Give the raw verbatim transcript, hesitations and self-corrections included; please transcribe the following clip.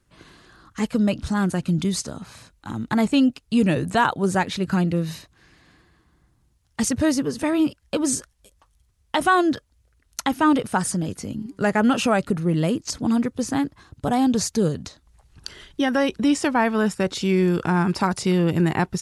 I can make plans, I can do stuff. Um, and I think, you know, that was actually kind of, I suppose it was very, it was, I found, I found it fascinating. Like, I'm not sure I could relate one hundred percent, but I understood. Yeah, the, these survivalists that you um, talked to in the episode,